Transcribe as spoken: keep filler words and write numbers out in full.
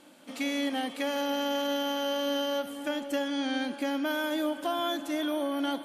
كافة كما يقاتلونكم